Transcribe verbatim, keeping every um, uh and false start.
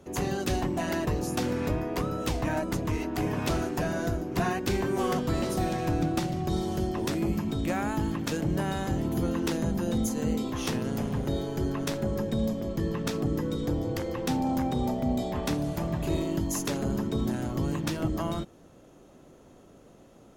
Till the night is through, got to get you undone like you want me to. We got the night for levitation. Can't stop now when you're on.